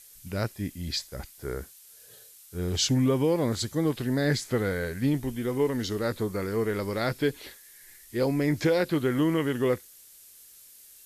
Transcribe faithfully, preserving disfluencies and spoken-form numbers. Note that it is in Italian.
dati Istat. Eh, sul lavoro, nel secondo trimestre l'input di lavoro misurato dalle ore lavorate è aumentato dell'uno virgola